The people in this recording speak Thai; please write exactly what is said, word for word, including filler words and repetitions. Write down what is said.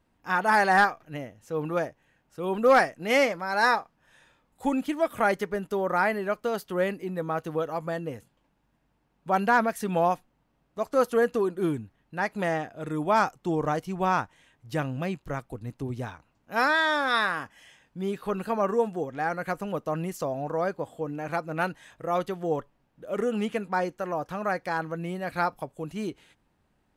อ่าได้แล้วนี่ซูมด้วยซูมด้วยนี่มาแล้วคุณคิดว่าใครจะเป็นตัวร้ายใน Doctor Strange in the Multiverse of Madness วันด้าแม็กซิมอฟ Doctor Strange ตัวอื่นๆ Nightmare หรือว่าตัวร้ายที่ว่ายังไม่ปรากฏในตัวอย่างอ่ามีคนเข้ามาร่วมโหวตแล้วนะครับทั้งหมดตอนนี้สองร้อยกว่าคนนะครับดังนั้นเราจะโหวตเรื่องนี้กันไปตลอดทั้งรายการวันนี้นะครับขอบคุณที่